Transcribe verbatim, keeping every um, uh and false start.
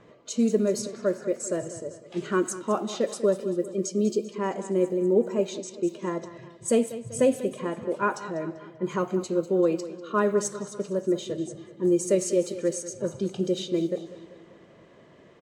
to the most appropriate services. Enhanced partnerships working with intermediate care is enabling more patients to be cared, safe, safely cared for at home and helping to avoid high-risk hospital admissions and the associated risks of deconditioning that